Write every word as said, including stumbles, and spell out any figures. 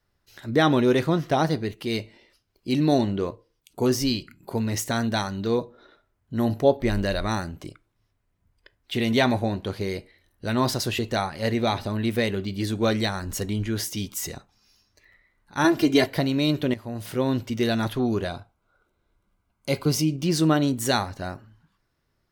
Abbiamo le ore contate perché il mondo, così come sta andando, non può più andare avanti. Ci rendiamo conto che la nostra società è arrivata a un livello di disuguaglianza, di ingiustizia, anche di accanimento nei confronti della natura. È così disumanizzata